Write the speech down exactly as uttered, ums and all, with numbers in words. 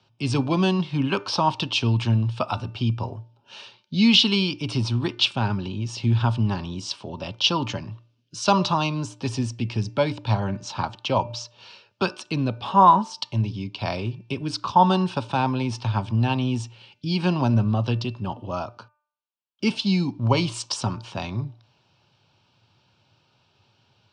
is a woman who looks after children for other people. Usually it is rich families who have nannies for their children. Sometimes this is because both parents have jobs. But in the past, in the U K, it was common for families to have nannies even when the mother did not work. If you waste something,